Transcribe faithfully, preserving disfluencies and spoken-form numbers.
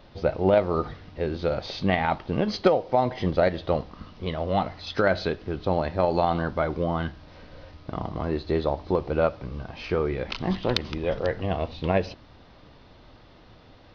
that lever is uh, snapped, and it still functions. I just don't, you know, want to stress it because it's only held on there by one. Um, one of these days I'll flip it up and uh, show you. Actually, I can do that right now. It's nice.